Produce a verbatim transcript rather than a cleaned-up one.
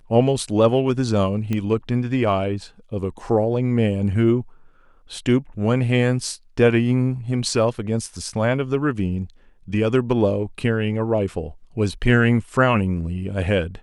Almost level with his own, he looked into the eyes of a crawling man who, stooped, one hand steadying himself against the slant of the ravine, the other below, carrying a rifle, was peering frowningly ahead.